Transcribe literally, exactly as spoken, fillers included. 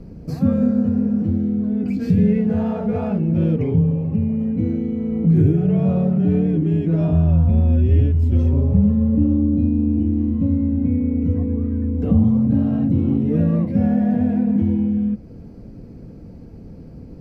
지나간 대로 그런 의미가 있죠. 떠난 이에게